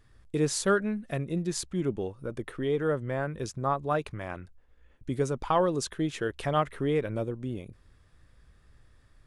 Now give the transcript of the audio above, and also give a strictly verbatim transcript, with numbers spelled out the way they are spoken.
It is certain and indisputable that the creator of man is not like man, because a powerless creature cannot create another being.